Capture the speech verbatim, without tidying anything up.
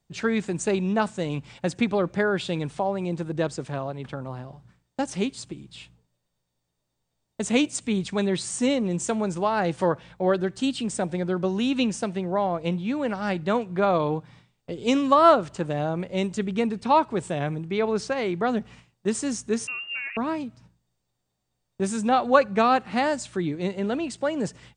truth and say nothing as people are perishing and falling into the depths of hell and eternal hell. That's hate speech. It's hate speech when there's sin in someone's life or, or they're teaching something or they're believing something wrong, and you and I don't go in love to them and to begin to talk with them and be able to say, brother, this is this is right. This is not what God has for you. And, and let me explain this.